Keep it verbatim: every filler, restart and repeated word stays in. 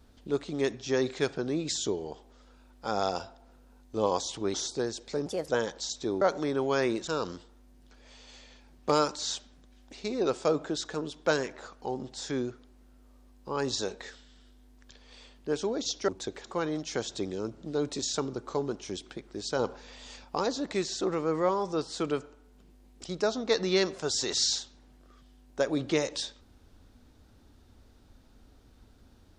Looking at Jacob and Esau uh, last week, there's plenty of that still. Struck me in a way it's some. But here the focus comes back onto Isaac. Now it's always struck to quite interesting. I noticed some of the commentaries pick this up. Isaac is sort of a rather sort of, he doesn't get the emphasis that we get